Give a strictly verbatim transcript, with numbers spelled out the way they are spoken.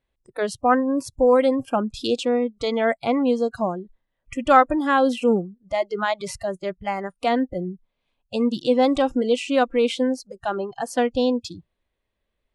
The correspondence poured in from theatre, dinner, and music hall to Torpenhow's room that they might discuss their plan of campaign in the event of military operations becoming a certainty.